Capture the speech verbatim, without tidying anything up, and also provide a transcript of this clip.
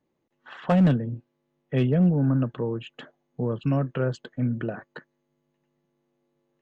Finally, a young woman approached who was not dressed in black.